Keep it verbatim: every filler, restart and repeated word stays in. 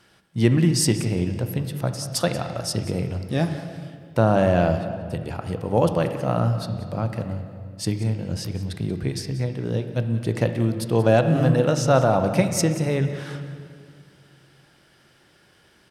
hjemlig silkehale. Der findes jo faktisk tre arter af silkehaler. Ja. Der er den, vi har her på vores breddegrader, som vi bare kalder silkehale, eller sikkert måske europæisk silkehale, det ved jeg ikke, hvad den bliver kaldt ud i den store verden, men ellers så er der amerikansk silkehale,